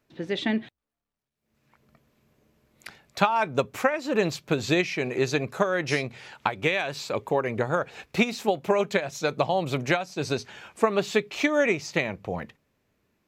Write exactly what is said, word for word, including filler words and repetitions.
position. Todd, the president's position is encouraging, I guess, according to her, peaceful protests at the homes of justices from a security standpoint.